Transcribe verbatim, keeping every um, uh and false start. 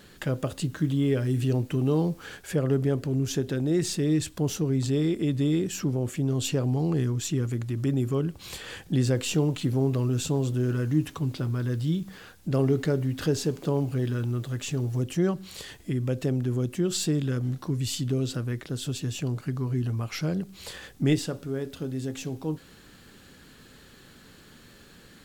cas particulier à Évian-Thonon, faire le bien pour nous cette année, c'est sponsoriser, aider, souvent financièrement et aussi avec des bénévoles, les actions qui vont dans le sens de la lutte contre la maladie. Dans le cas du treize septembre et la, notre action voiture et baptême de voiture, c'est la mucoviscidose avec l'association Grégory Le Marchal, mais ça peut être des actions contre